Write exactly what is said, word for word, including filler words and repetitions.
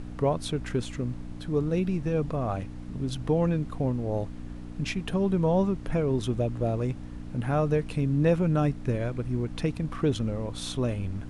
brought Sir Tristram to a lady thereby, who was born in Cornwall, and she told him all the perils of that valley, and how there came never knight there but he were taken prisoner or slain.